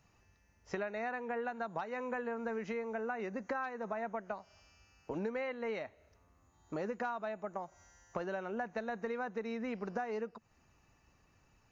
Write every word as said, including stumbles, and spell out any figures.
சில நேரங்கள்ல அந்த பயங்கள் இருந்த விஷயங்கள்லாம் எதுக்கா இதை பயப்பட்டோம், ஒண்ணுமே இல்லையே, நம்ம எதுக்காக பயப்பட்டோம்? இப்ப இதுல நல்ல தெள்ள தெளிவா தெரியுது, இப்படித்தான் இருக்கும்.